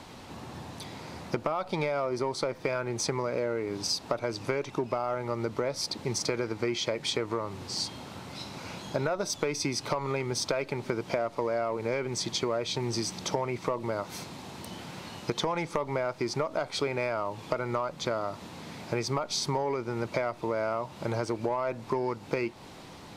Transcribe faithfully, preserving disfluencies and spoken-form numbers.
The barking owl is also found in similar areas, but has vertical barring on the breast instead of the V-shaped chevrons. Another species commonly mistaken for the powerful owl in urban situations is the tawny frogmouth. The tawny frogmouth is not actually an owl, but a nightjar, and is much smaller than the powerful owl and has a wide, broad beak